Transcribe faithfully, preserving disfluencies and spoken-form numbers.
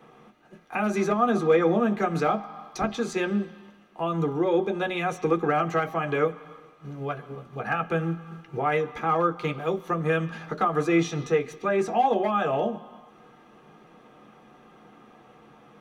As he's on his way, a woman comes up, touches him on the robe, and then he has to look around, try to find out what what happened, why power came out from him. A conversation takes place. All the while,